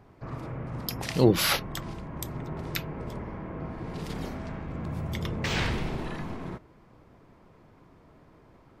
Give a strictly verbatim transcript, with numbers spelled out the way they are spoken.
Oof.